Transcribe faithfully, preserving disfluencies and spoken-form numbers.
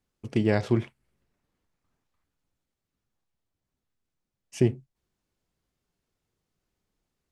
tortilla azul. Sí.